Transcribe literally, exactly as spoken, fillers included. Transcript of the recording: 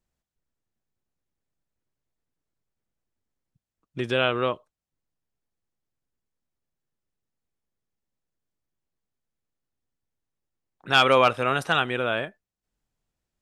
Literal, bro. Nah, bro, Barcelona está en la mierda, ¿eh?